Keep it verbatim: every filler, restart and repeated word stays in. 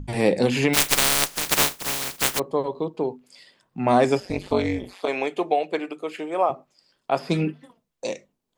É, antes de mim, eu tô que eu tô. Mas, assim, foi, foi muito bom o período que eu estive lá. Assim,